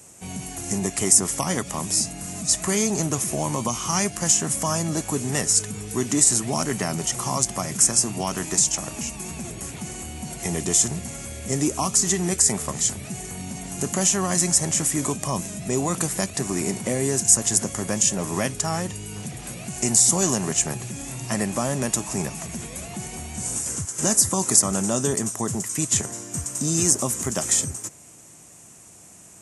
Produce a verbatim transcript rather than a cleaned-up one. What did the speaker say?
In the case of fire pumps, spraying in the form of a high-pressure fine liquid mist reduces water damage caused by excessive water discharge. In addition, in the oxygen mixing function, the pressurizing centrifugal pump may work effectively in areas such as the prevention of red tide, in soil enrichment, and environmental cleanup. Let's focus on another important feature: ease of production.